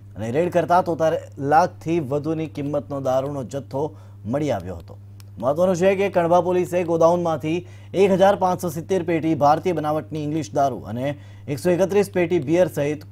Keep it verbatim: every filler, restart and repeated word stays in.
અને રેડ કરતા તોતેર લાખથી વધુની કિંમતનો દારૂનો જથ્થો મળી આવ્યો હતો। મહત્વનું છે કે કણભા પોલીસે ગોદાઉનમાંથી એક હજાર પાંચસો સિત્તેર પેટી ભારતીય બનાવટની ઇંગ્લિશ દારૂ અને એકસો એકત્રીસ પેટી બિયર સહિત